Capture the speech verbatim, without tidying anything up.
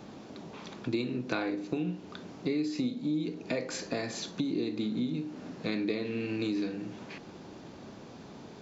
Din Tai Fung, A C E X S P A D E, and Denizen.